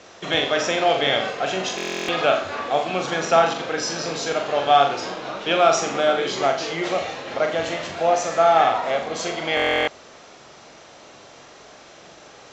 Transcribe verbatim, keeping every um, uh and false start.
Vem, vai ser em novembro. A gente tem ainda algumas mensagens que precisam ser aprovadas pela Assembleia Legislativa para que a gente possa dar é, prosseguimento